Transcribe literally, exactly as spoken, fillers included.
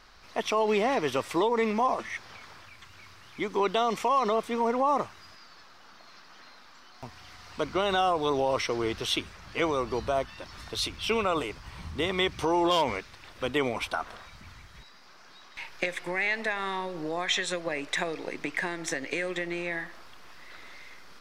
That's all we have is a floating marsh. You go down far enough, you're going to hit water. But Grand Isle will wash away to sea. It will go back to, to sea sooner or later. They may prolong it, but they won't stop it. If Grand Isle washes away totally, becomes an Eau de Nere,